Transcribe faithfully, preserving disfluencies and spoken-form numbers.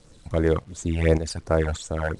paljon siinä heinässä tai jossain